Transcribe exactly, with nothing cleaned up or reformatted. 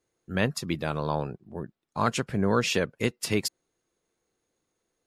meant to be done alone. We're, entrepreneurship, it takes